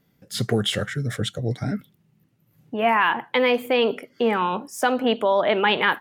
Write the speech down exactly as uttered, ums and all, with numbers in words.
support structure the first couple of times. Yeah. And I think, you know, some people, it might not